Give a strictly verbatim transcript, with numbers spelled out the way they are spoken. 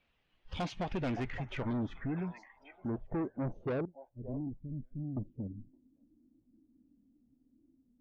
Transporté dans les écritures minuscules, le T en ciel a donné une forme tridimensionnelle.